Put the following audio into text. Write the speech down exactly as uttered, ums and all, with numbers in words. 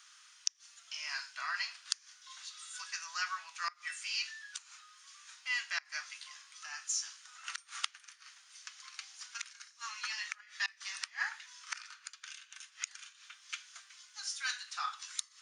and darning. So flick of the lever will drop your feed and back up again. That's simple. Let's put the little unit right back in there. Let's thread the top.